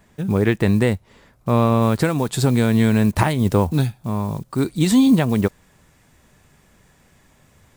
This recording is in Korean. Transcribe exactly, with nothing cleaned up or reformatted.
뭐 이럴 때인데 어 저는 뭐 추석 연휴는 다행히도 네. 어 그 이순신 장군